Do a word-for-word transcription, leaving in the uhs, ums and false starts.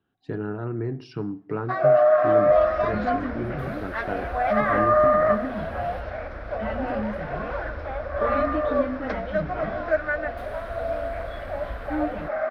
Generalment són plantes d'uns tres centímetres d'alçada, ramificades.